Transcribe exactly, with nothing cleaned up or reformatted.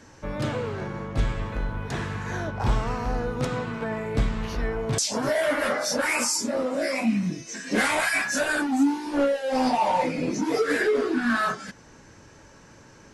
Trust the wind, now I turn you on.